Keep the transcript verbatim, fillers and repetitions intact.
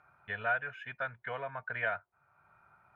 Και Λάριος ήταν κιόλα μακριά.